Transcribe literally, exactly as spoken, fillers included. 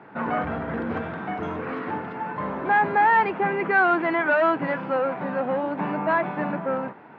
My money comes and goes, and it rolls and it flows through the holes in the pipes and the clothes.